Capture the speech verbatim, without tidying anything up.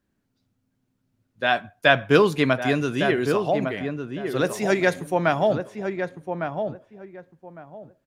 That that Bills game at that, the end of the year is a home game. At the end of the year. So let's see how you guys perform at home. Let's see how you guys perform at home. Let's see how you guys perform at home.